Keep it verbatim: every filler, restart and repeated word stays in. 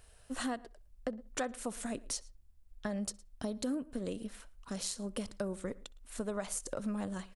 I've had a dreadful fright, and I don't believe I shall get over it for the rest of my life.